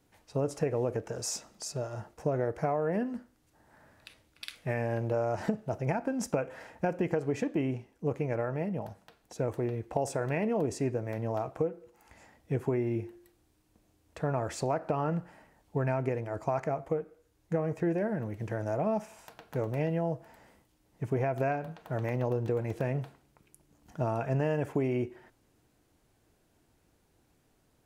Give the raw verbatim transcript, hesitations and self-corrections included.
So let's take a look at this. Let's uh, plug our power in, and uh, nothing happens, but that's because we should be looking at our manual. So if we pulse our manual, we see the manual output. If we turn our select on, we're now getting our clock output going through there, and we can turn that off, go manual. If we have that, our manual didn't do anything. Uh, and then if we